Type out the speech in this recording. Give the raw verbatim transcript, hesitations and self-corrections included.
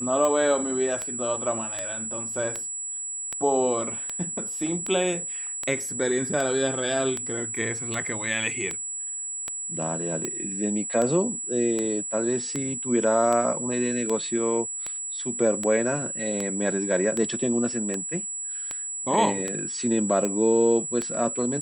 no lo veo mi vida haciendo de otra manera. Entonces, por simple experiencia de la vida real, creo que esa es la que voy a elegir. Dale, dale. En mi caso, eh, tal vez si tuviera una idea de negocio súper buena, eh, me arriesgaría. De hecho, tengo unas en mente. Oh, Eh, sin embargo, pues actualmente